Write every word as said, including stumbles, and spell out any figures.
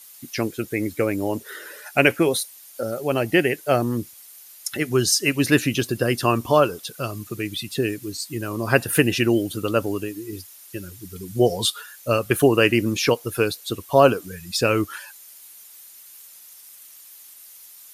chunks of things going on. And of course, uh, when I did it, um, it was it was literally just a daytime pilot um, for B B C Two. It was, you know, and I had to finish it all to the level that it is, you know, that it was uh, before they'd even shot the first sort of pilot, really. So